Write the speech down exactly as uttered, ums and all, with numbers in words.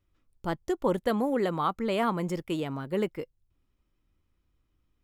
பத்து பொருத்தமும் உள்ள மாப்பிள்ளையா அமைஞ்சிருக்கு என் மகளுக்கு.